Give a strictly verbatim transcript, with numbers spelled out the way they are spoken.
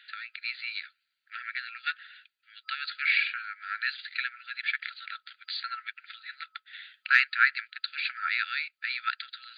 محتوى انجليزي او مهما كان اللغه مضطر تخش مع ناس بتتكلم اللغه دي بشكل طلق وتستنى لما يكونوا فاضيين لك. لا انت عادي ممكن تخش مع اي اي اي وقت وتفضل